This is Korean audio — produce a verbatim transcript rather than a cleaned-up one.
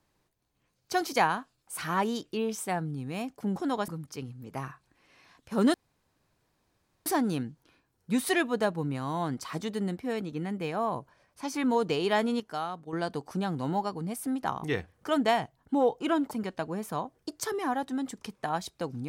청취자 사이일삼님의 궁금코너가 궁금증입니다. 변호사님, 뉴스를 보다 보면 자주 듣는 표현이긴 한데요. 사실 뭐 내일 아니니까 몰라도 그냥 넘어가곤 했습니다. 예. 그런데 뭐 이런 생겼다고 해서 이참에 알아두면 좋겠다 싶더군요.